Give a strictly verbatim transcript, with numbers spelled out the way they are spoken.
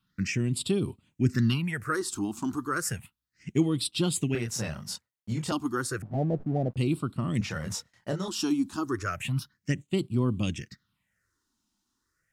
Insurance too, with the Name Your Price tool from Progressive. It works just the way it sounds. You tell Progressive how much you want to pay for car insurance, and they'll show you coverage options that fit your budget.